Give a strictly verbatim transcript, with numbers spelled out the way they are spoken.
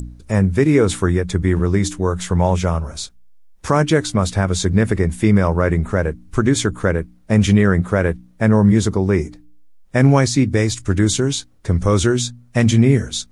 and videos for yet to be released works from all genres. Projects must have a significant female writing credit, producer credit, engineering credit, and or musical lead. N Y C-based producers, composers, engineers,